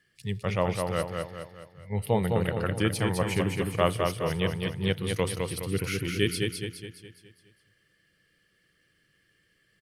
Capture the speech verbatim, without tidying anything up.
И, пожалуйста, ну, условно говоря, как детям вообще люблю фразу, что нет, нет, нет взрослых, есть выросшие дети.